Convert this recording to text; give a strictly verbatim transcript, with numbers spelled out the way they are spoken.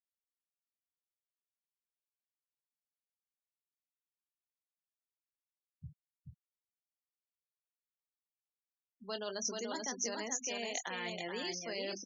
Bueno, las bueno, últimas las canciones, últimas canciones que, que añadí fue